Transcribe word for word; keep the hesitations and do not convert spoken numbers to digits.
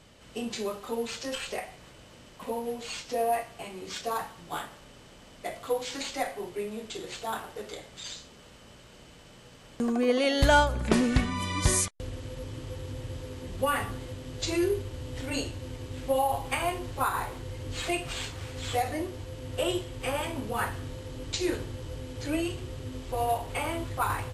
into a coaster step. Coaster, and you start one. That coaster step will bring you to the start of the dance. You really love me. One, two, three, four, and five, six, seven, eight, and one, two, three, four, and five.